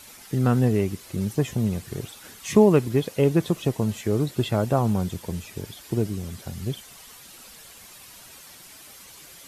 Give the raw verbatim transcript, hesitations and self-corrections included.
bilmem nereye gittiğimizde şunu yapıyoruz. Şu olabilir, evde Türkçe konuşuyoruz, dışarıda Almanca konuşuyoruz. Bu da bir yöntemdir.